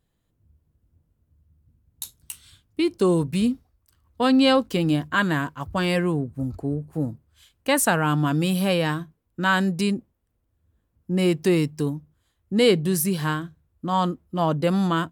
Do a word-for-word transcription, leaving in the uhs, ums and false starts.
Peter Obi, onye okenye a na-akwanyere ùgwù nke ukwuu, kesara amamihe ya na ndị na-eto eto, na-eduzi ha n'ọdịmma